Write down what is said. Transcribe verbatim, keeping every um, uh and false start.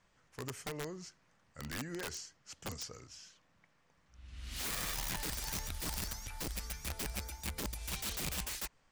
for the fellows and the U S sponsors.